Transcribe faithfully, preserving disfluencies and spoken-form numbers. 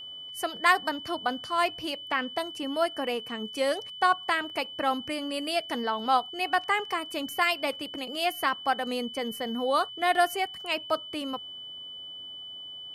សម្ដៅបន្ធូរបន្ថយភាពតានតឹងជាមួយកូរ៉េខាងជើងតបតាមកិច្ចព្រមព្រៀងនានាកន្លងមកនេះបើតាមការចេញផ្សាយដោយទីភ្នាក់ងារសារព័ត៌មានចិនសិនហួរនៅរុស្ស៊ីថ្ងៃពុធទី